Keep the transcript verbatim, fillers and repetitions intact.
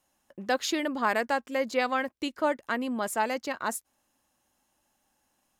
दक्षिण भारतांतलें जेवण तिखट आनी मसाल्याचें आस